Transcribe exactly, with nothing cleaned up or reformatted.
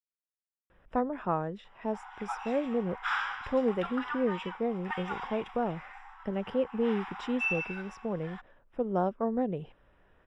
Farmer Hodge has this very minute told me that he hears your granny isn't quite well, and I can't leave the cheese-making this morning for love or money.